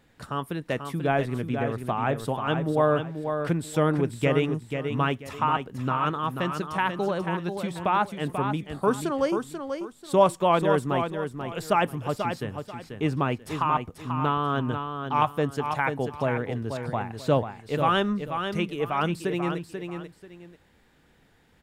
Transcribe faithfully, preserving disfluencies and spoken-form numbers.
confident that confident two guys that are going to be there at five, so I'm more, so I'm more concerned with getting, with getting my getting top non-offensive tackle at one of the two spots. And for me personally, personally Sauce Gardner is my, aside from Hutchinson, is my top non-offensive tackle player in this class. So if I'm taking, if I'm sitting in,